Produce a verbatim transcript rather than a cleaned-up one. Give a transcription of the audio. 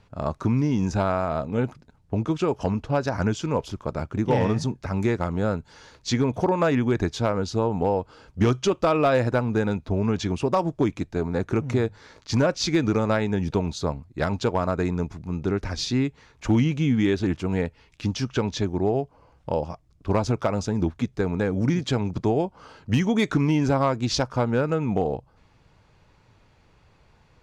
어, 금리 인상을 본격적으로 검토하지 않을 수는 없을 거다. 그리고 예. 어느 단계에 가면 지금 코로나십구에 대처하면서 뭐 몇 조 달러에 해당되는 돈을 지금 쏟아붓고 있기 때문에 그렇게 음. 지나치게 늘어나 있는 유동성, 양적 완화되어 있는 부분들을 다시 조이기 위해서 일종의 긴축 정책으로 어, 돌아설 가능성이 높기 때문에 우리 정부도 미국이 금리 인상하기 시작하면은 뭐